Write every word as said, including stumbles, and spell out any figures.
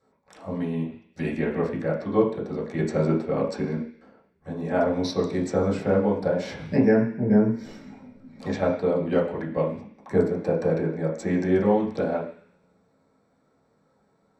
ami végére grafikát tudott, tehát ez a kétszázötvenhat szín, mennyi háromhúsz kétszázas felbontás? Igen, igen. És hát uh, ugye akkoriban kezdett el terjedni a cé dé rom, tehát